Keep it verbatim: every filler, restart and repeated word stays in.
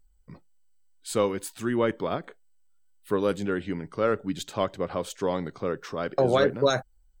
So it's three white, black for a legendary human cleric. We just talked about how strong the cleric tribe is. A white, right now. Black